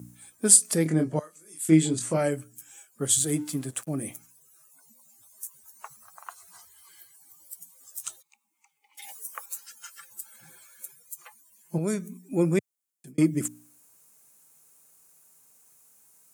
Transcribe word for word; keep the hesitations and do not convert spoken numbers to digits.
This is taken in part of Ephesians five, verses eighteen to twenty. When we when we meet before